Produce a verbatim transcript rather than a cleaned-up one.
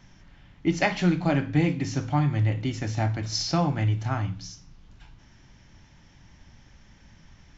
It's actually quite a big disappointment that this has happened so many times.